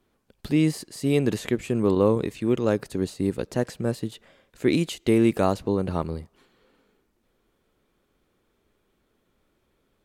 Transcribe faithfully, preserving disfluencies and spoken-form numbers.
Please see in the description below if you would like to receive a text message for each daily gospel and homily.